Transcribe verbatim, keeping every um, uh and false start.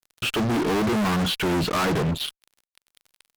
of the older monastery's items.